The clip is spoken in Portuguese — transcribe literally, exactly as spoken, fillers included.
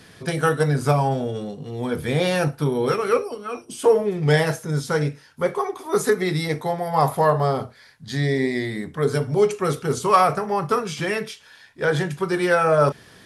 Tem que organizar um, um evento. Eu, eu, não- eu não sou um mestre nisso aí, mas como que você viria como uma forma de, por exemplo, múltiplas pessoas, ah, tem um montão de gente e a gente poderia